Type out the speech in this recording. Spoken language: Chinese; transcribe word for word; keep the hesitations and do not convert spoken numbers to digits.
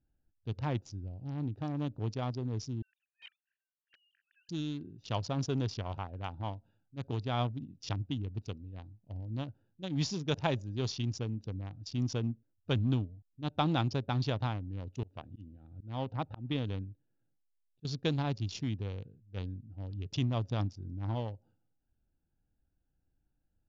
的太子哦，啊，你看到那国家真的是是小三生的小孩啦哈、哦，那国家想必也不怎么样哦，那那于是这个太子就心生怎么样？心生愤怒。那当然在当下他也没有做反应啊，然后他旁边的人就是跟他一起去的人哦，也听到这样子，然后